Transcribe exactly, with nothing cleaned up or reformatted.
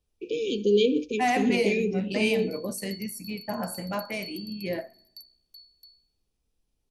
Perdida, lembra que teve que É carregar mesmo, de lembro. volta? Você disse que estava sem bateria.